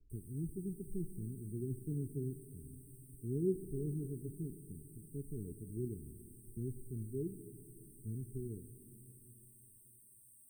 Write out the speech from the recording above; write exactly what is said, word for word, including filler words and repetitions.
to answer the question of the Western intellectual. There is causes of deflection that separated willing, both from good and correct.